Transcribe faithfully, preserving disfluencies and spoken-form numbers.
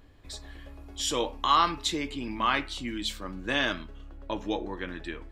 So I'm taking my cues from them of what we're going to do.